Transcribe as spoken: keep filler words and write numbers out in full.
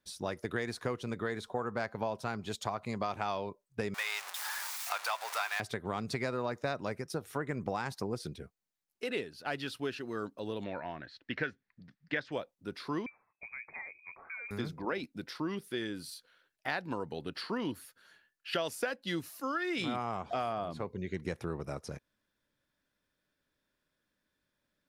like the greatest coach and the greatest quarterback of all time, just talking about how they made a double dynastic run together like that. Like, it's a friggin' blast to listen to. It is. I just wish it were a little more honest, because guess what? The truth mm-hmm. is great. The truth is admirable. The truth shall set you free. Oh, um, I was hoping you could get through without saying.